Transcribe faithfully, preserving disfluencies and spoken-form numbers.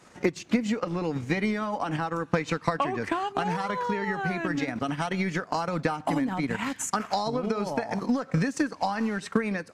It gives you a little video on how to replace your cartridges, oh, on how to clear your paper jams, on how to use your auto document oh, feeder, on all cool. of those things. Look, this is on your screen. It's